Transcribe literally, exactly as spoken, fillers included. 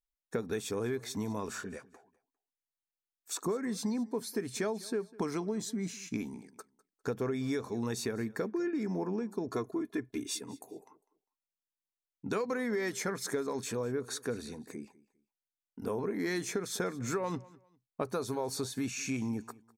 когда человек снимал шляпу. Вскоре с ним повстречался пожилой священник, который ехал на серой кобыле и мурлыкал какую-то песенку. «Добрый вечер», — сказал человек с корзинкой. «Добрый вечер, сэр Джон», — отозвался священник.